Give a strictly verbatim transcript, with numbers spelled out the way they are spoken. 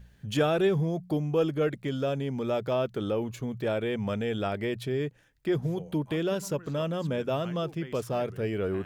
જ્યારે હું કુંભલગઢ કિલ્લાની મુલાકાત લઉં છું ત્યારે મને લાગે છે કે હું તૂટેલા સપનાના મેદાનમાંથી પસાર થઈ રહ્યો છું.